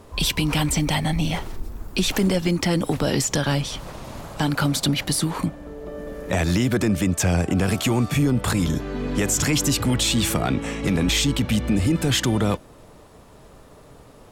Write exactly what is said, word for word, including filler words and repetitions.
Ich bin ganz in deiner Nähe. Ich bin der Winter in Oberösterreich. Wann kommst du mich besuchen? Erlebe den Winter in der Region Pyonpriel. Jetzt richtig gut Skifahren in den Skigebieten Hinterstoder